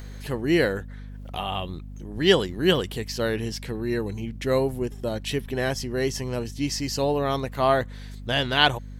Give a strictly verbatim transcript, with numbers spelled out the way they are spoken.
career. Um, really, really kickstarted his career when he drove with uh, Chip Ganassi Racing. That was D C Solar on the car. Then that